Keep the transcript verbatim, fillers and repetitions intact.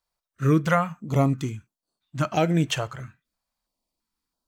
Rudra Granthi, the Agni Chakra.